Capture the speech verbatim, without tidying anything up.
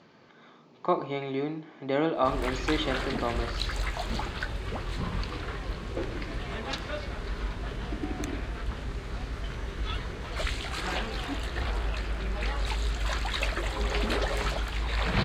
Kok Heng Leun, Darrell Ang and Sir Shenton Thomas.